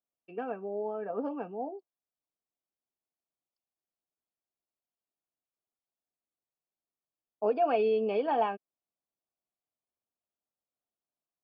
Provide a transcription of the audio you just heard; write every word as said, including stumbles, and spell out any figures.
Tiền đó mày mua đủ thứ mày muốn. Ủa chứ mày nghĩ là làm